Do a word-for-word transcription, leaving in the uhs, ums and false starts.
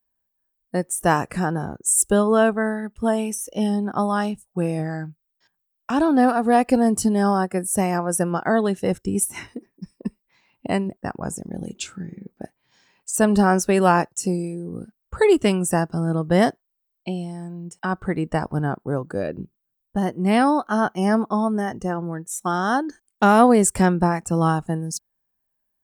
It's that kind of spillover place in a life where, I don't know, I reckon until now I could say I was in my early fifties. And that wasn't really true. But sometimes we like to pretty things up a little bit. And I prettied that one up real good. But now I am on that downward slide. I always come back to life in this.